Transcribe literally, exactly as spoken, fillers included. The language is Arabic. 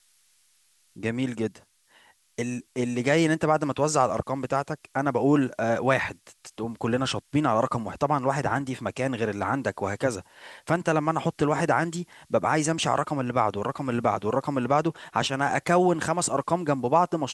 جميل جدا. ال- اللي جاي ان انت بعد ما توزع الارقام بتاعتك، انا بقول آه واحد، تقوم كلنا شاطبين على رقم واحد. طبعا الواحد عندي في مكان غير اللي عندك وهكذا. فانت لما انا احط الواحد عندي، ببقى عايز امشي على الرقم اللي بعده والرقم اللي بعده والرقم اللي بعده، عشان اكون خمس ارقام جنب بعض